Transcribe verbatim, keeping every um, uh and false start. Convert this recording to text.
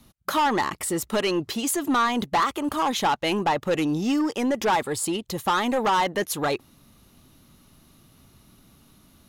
CarMax is putting peace of mind back in car shopping by putting you in the driver's seat to find a ride that's right.